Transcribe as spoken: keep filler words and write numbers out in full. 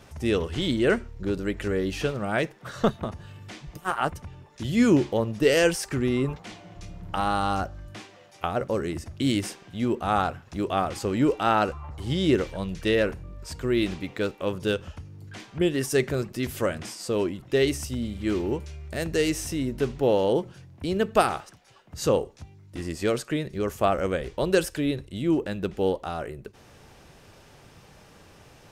still here. Good recreation, right? But you on their screen are are or is is you are you are so you are here on their screen because of the milliseconds difference. So they see you and they see the ball in the past. So this is your screen, you're far away. On their screen, you and the ball are in the